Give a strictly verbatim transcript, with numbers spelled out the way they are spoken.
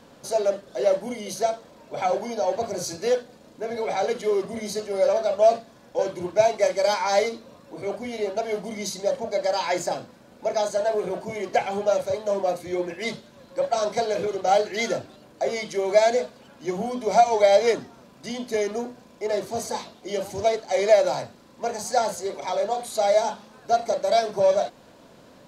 sallam ayaa gurigiisa waxaa ugu yimid Abubakar Sidiiq nabiga waxaa la joogay gurigiisa joogay laba gabdhood oo durbaan gargaraacay wuxuu ku yiri nabiga gurigiisa miyaad ku gargaraacaysan markaas nabiga wuxuu ku yiri da'huma fa innahuma fi yawm ciid gabdhahan kala xurin baal ciida ayay joogaan yahuudu ha ogaadeen diinteenu inay fasax iyo fudayd ay leedahay marka sidaas waxa la inoo tusayaa dadka dareenkooda